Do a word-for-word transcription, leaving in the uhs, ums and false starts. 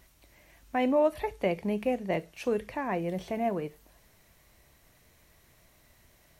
Mae modd rhedeg neu gerdded trwy'r cae yn y lle newydd.